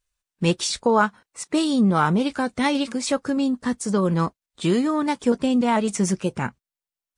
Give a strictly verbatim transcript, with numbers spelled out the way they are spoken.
メキシコはスペインのアメリカ大陸植民活動の重要な拠点であり続けた。